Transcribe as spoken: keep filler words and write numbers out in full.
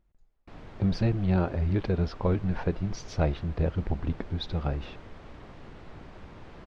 Im selben Jahr erhielt er das Goldene Verdienstzeichen der Republik Österreich.